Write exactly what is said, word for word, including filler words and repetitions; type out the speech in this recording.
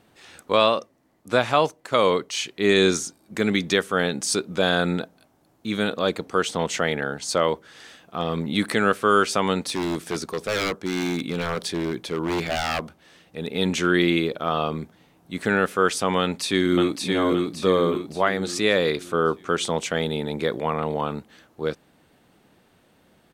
Well, the health coach is going to be different than even like a personal trainer. So um, you can refer someone to physical therapy, you know, to, to rehab an injury. Um, you can refer someone to, to, you know, the to, Y M C A for personal training and get one-on-one with